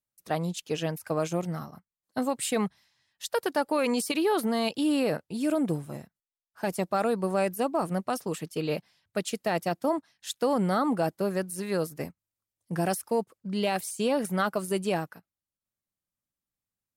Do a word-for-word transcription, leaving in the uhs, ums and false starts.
странички женского журнала. В общем, что-то такое несерьезное и ерундовое. Хотя порой бывает забавно послушать или почитать о том, что нам готовят звезды. Гороскоп для всех знаков зодиака.